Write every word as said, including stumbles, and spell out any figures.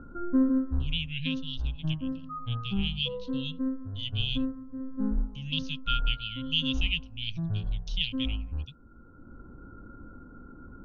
고려를 해서 세 문제마다 먼저 일 번 손, 이 번 눌렀을 때 내가 얼마나 세게 눌러야 행동을 키압이라고 그러거든.